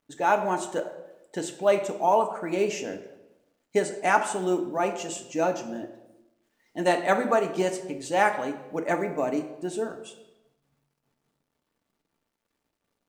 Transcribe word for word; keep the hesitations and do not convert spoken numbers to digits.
God wants to display to all of creation his absolute righteous judgment, and that everybody gets exactly what everybody deserves.